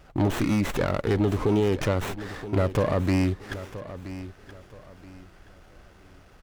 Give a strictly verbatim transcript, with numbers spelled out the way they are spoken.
musí ísť a jednoducho nie je čas na to, aby